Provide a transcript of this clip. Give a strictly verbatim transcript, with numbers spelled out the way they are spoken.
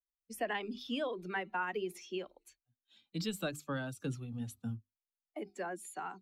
You said, I'm healed. My body is healed. It just sucks for us because we miss them. It does suck.